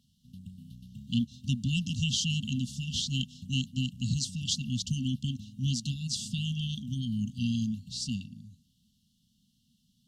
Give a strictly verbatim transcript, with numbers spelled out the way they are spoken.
And the blood that he shed and the flesh that, that, that, that his flesh that was torn open was God's final word on sin.